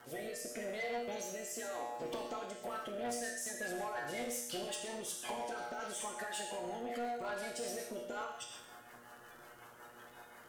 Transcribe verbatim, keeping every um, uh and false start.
vem esse primeiro residencial, um total de quatro mil e setecentas moradias que nós temos contratados com a Caixa Econômica para a gente executar